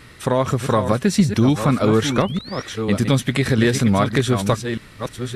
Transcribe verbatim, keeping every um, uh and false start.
vrae gevra, wat is die doel van ouerskap? En toe het ons bietjie gelees in Markus hoofstuk